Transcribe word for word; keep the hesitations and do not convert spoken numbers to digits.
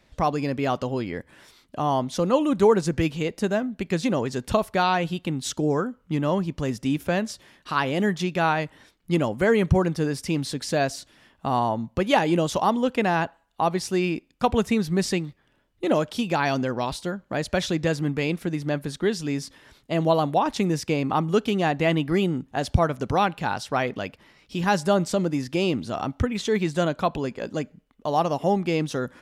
probably going to be out the whole year. Um, so no Lu Dort is a big hit to them because, you know, he's a tough guy. He can score, you know, he plays defense, high energy guy, you know, very important to this team's success. Um, but yeah, you know, so I'm looking at obviously a couple of teams missing, you know, a key guy on their roster, right? Especially Desmond Bane for these Memphis Grizzlies. And while I'm watching this game, I'm looking at Danny Green as part of the broadcast, right? Like he has done some of these games. I'm pretty sure he's done a couple of like a lot of the home games or